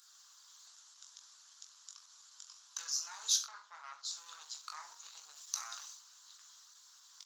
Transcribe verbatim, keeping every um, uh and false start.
Ты знаешь корпорацию Радикал Элементари?